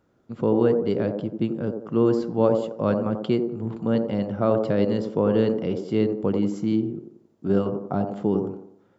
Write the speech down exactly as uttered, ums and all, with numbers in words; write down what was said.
forward they are keeping a close watch on market movement and how China's foreign exchange policy will unfold